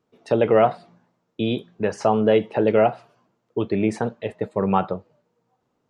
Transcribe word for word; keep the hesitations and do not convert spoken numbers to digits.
Telegraph y The Sunday Telegraph utilizan este formato.